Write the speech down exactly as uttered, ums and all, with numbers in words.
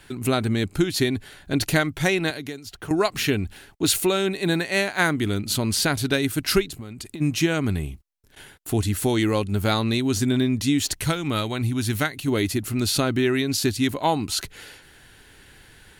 Vladimir Putin and campaigner against corruption, was flown in an air ambulance on Saturday for treatment in Germany. forty-four-year-old Navalny was in an induced coma when he was evacuated from the Siberian city of Omsk.